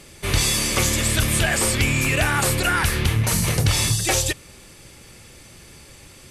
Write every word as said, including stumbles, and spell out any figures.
Ještě srdce svírá strach.